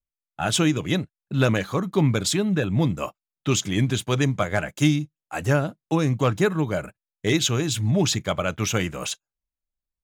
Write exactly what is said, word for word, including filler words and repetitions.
Has oído bien, la mejor conversión del mundo. Tus clientes pueden pagar aquí, allá o en cualquier lugar. Eso es música para tus oídos.